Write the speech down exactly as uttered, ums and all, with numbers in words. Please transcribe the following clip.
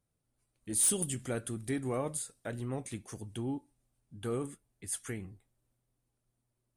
Les sources du plateau d'Edwards alimentent les cours d'eau Dove et Spring.